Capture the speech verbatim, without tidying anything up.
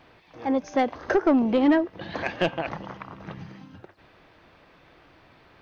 And it said, "Cook 'em, Dano."